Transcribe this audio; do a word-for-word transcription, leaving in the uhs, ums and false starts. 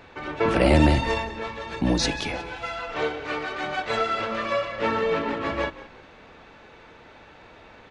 Vreme muzike.